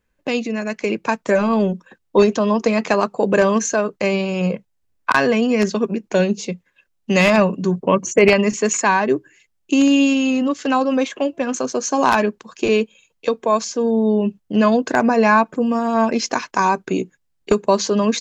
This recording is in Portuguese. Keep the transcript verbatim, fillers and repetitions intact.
depende, né, daquele patrão, ou então não tem aquela cobrança é, além exorbitante, né, do quanto seria necessário, e no final do mês compensa o seu salário, porque eu posso não trabalhar para uma startup, eu posso não